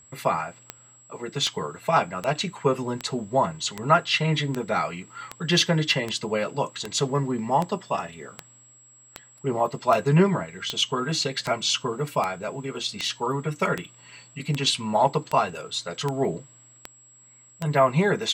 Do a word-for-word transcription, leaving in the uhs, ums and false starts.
of five over the square root of five. Now that's equivalent to one, so we're not changing the value, we're just going to change the way it looks. And so when we multiply here, we multiply the numerator, so square root of six times the square root of five, that will give us the square root of thirty. You can just multiply those, that's a rule. And down here, this